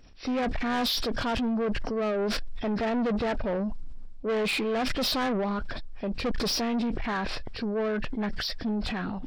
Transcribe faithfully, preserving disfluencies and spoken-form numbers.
Thea passed the cottonwood grove and then the depot, where she left the sidewalk and took the sandy path toward Mexican Town.